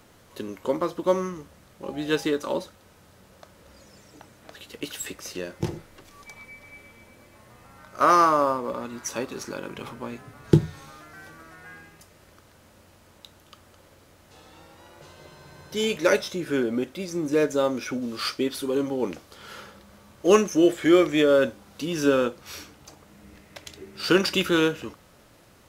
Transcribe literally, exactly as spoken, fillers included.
den Kompass bekommen. Oder wie sieht das hier jetzt aus? Das geht ja echt fix hier. Aber die Zeit ist leider wieder vorbei. Die Gleitstiefel. Mit diesen seltsamen Schuhen schwebst du über dem Boden. Und wofür wir diese schönen Stiefel